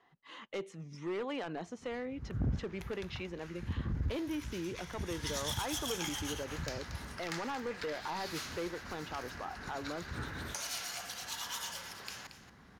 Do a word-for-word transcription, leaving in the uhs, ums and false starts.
It's really unnecessary to to be putting cheese in everything. In D C, a couple days ago, I used to live in D C, which I just said, and when I lived there, I had this favorite clam chowder spot. I loved